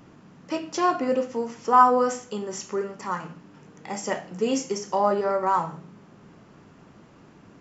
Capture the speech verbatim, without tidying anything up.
Picture beautiful flowers in the springtime, except this is all year round.